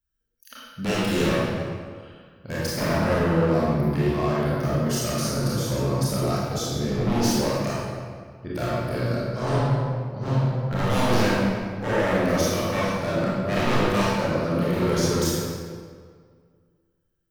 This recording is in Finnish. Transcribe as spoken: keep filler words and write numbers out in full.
Nekin on ekstra reilulampi aika, tai muistaakseni se olisi kolmesta lähtössä, niin on viisi vuotta pitää tehdä. Ja sen puolentoista kahteen, kahteen vuotta niin yleensä